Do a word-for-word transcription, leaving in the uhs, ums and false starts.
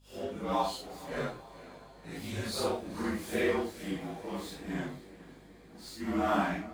hold the gospel together. If you insult and bring failed people close to him, it's you and I.